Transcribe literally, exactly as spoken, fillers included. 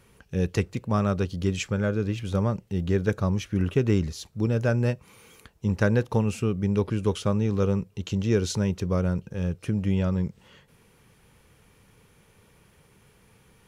e, teknik manadaki gelişmelerde de hiçbir zaman e, geride kalmış bir ülke değiliz. Bu nedenle internet konusu bin dokuz yüz doksanlı yılların ikinci yarısına itibaren e, tüm dünyanın